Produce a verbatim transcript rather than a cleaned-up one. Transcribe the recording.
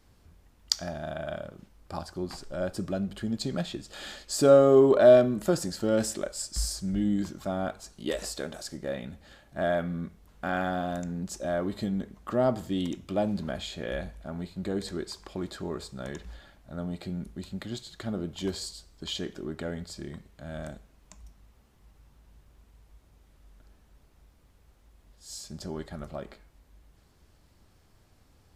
uh, particles uh, to blend between the two meshes. So um, first things first, let's smooth that. Yes, don't ask again. Um, and uh, we can grab the blend mesh here, and we can go to its polytorus node, and then we can we can just kind of adjust the shape that we're going to. Uh, until we kind of like